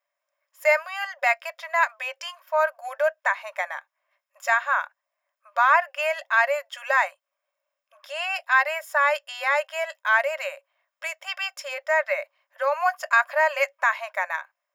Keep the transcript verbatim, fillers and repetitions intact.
Samuel bucket ᱨᱮᱱᱟᱜ ᱵᱮᱴᱤᱝ for ᱜᱳᱰᱚᱴ ᱛᱟᱦᱮᱸ ᱠᱟᱱᱟ, ᱡᱟᱦᱟᱸ ᱵᱟᱨ ᱜᱮᱞ ᱟᱨᱮ ᱡᱩᱞᱟᱭ ᱜᱮᱼᱟᱨᱮ ᱥᱟᱭ ᱮᱭᱟᱭ ᱜᱮᱞ ᱟᱨᱮ ᱨᱮ ᱯᱨᱤᱛᱷᱤᱵᱤ ᱛᱷᱤᱭᱮᱴᱟᱨ ᱨᱮ ᱨᱚᱢᱚᱡ ᱟᱠᱷᱲᱟ ᱞᱮᱫ ᱛᱟᱦᱮᱸ ᱠᱟᱱᱟ ᱾